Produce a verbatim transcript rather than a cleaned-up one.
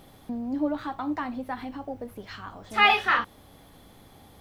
คุณลูกค้าต้องการที่จะให้ผ้าปูเป็นสีขาวใช่ไหมใช่ค่ะ